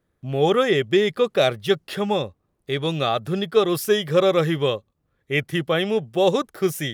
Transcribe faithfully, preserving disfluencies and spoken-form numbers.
ମୋର ଏବେ ଏକ କାର୍ଯ୍ୟକ୍ଷମ ଏବଂ ଆଧୁନିକ ରୋଷେଇ ଘର ରହିବ, ଏଥିପାଇଁ ମୁଁ ବହୁତ ଖୁସି।